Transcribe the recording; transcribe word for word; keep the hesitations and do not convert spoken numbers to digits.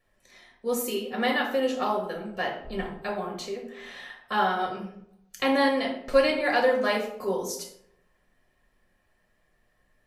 We'll see. I might not finish all of them, but you know, I want to. Um, and then put in your other life goals.